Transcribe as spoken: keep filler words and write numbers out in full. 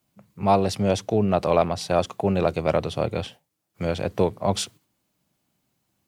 mallissa myös kunnat olemassa ja olisiko kunnillakin verotusoikeus myös, että onko